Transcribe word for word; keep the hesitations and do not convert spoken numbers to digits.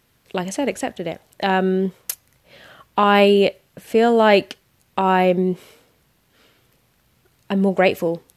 like I said, accepted it. Um, I feel like I'm I'm more grateful